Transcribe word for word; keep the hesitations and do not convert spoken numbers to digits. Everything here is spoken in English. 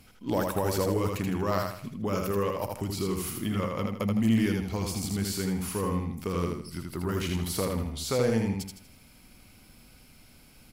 Likewise, our work in Iraq, where there are upwards of, you know, a, a million persons missing from the, the, the regime of Saddam Hussein.